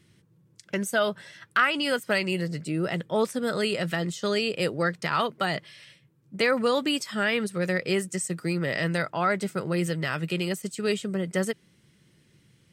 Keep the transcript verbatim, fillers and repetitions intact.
And so I knew that's what I needed to do. And ultimately, eventually, it worked out. But there will be times where there is disagreement and there are different ways of navigating a situation, but it doesn't